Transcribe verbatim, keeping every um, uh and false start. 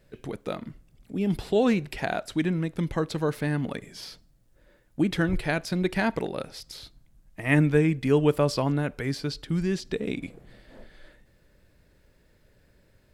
with them. We employed cats. We didn't make them parts of our families. We turned cats into capitalists. And they deal with us on that basis to this day.